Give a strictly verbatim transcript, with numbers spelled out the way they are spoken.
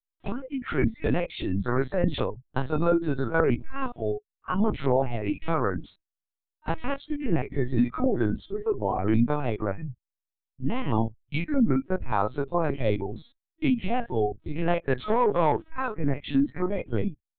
Only trip connections are essential, as the motors are very powerful and will draw heavy currents. Attach the connectors in accordance with the wiring diagram. Now, you can route the power supply cables. Be careful to connect the twelve volt power connections correctly,